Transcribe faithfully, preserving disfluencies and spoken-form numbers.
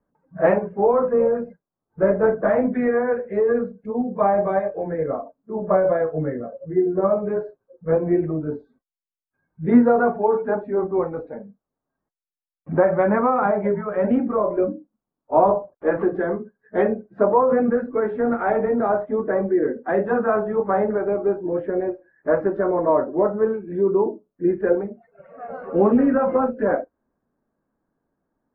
And fourth is that the time period is two pi by omega. two pi by omega. We'll learn this when we'll do this. These are the four steps you have to understand. That whenever I give you any problem of S H M, and suppose in this question I didn't ask you time period, I just asked you find whether this motion is S H M or not. What will you do? Please tell me. Only the first step.